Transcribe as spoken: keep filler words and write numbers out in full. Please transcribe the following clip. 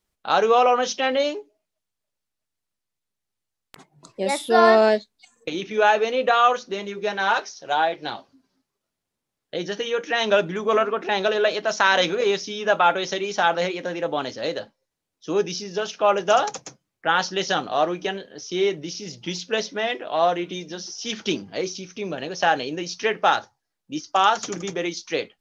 Are you all understanding? Yes, sir. If you have any doubts, then you can ask right now. Hey, just your triangle, blue color ko triangle, like it's a sare. You see the bato is a sar the it's a bonus either. So this is just called the translation, or we can say this is displacement, or it is just shifting. Hey, shifting in the straight path. This path should be very straight.